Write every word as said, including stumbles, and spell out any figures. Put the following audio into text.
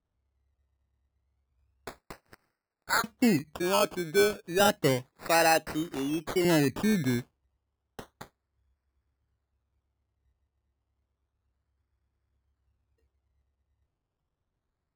Ápù tí wọ́n ti gé yàtọ̀ sára ti èyí tí wọn ò tíì gé.